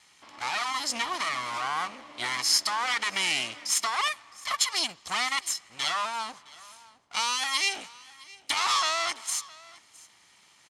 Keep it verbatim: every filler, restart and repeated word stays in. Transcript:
I always knew they were wrong. You're a star to me. Star? Don't you mean planet? No. I...